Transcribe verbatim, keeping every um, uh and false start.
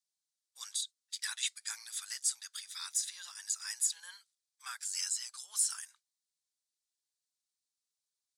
Und die dadurch begangene Verletzung der Privatsphäre eines Einzelnen mag sehr, sehr groß sein.